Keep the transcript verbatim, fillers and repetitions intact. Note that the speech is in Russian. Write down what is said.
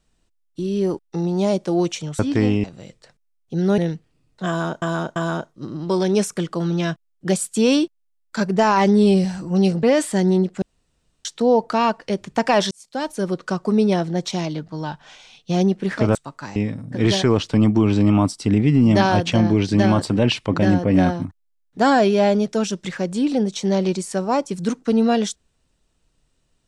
И меня это очень устраивает. И мной а, а, а, было несколько у меня гостей, когда они, у них БС, они не понимают, что, как. Это такая же ситуация, вот как у меня в начале была. И они приходят успокаивать. Когда... решила, что не будешь заниматься телевидением, да, а чем да, будешь заниматься да, дальше, пока да, непонятно. Да. да, и они тоже приходили, начинали рисовать, и вдруг понимали, что